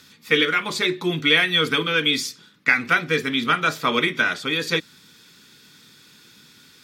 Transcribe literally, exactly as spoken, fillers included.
Celebramos el cumpleaños de uno de mis cantantes, de mis bandas favoritas. Hoy es el